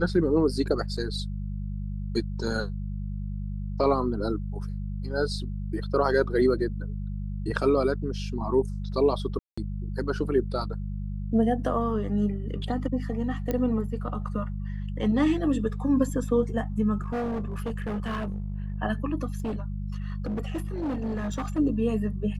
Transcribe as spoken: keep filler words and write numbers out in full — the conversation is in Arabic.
الناس اللي بيعملوا مزيكا بإحساس بت طالعة من القلب، وفي ناس بيختاروا حاجات غريبة جدا، يخلوا آلات مش معروف تطلع صوت رهيب. بحب أشوف الإبداع ده. بجد اه يعني الإبداع ده بيخلينا نحترم المزيكا أكتر، لأنها هنا مش بتكون بس صوت، لأ دي مجهود وفكر وتعب على كل تفصيلة. طب بتحس إن الشخص اللي بيعزف بيحتاج